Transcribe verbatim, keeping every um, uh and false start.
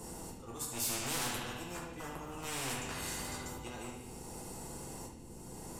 Terus di sini ada lagi nih yang perlu nih, ya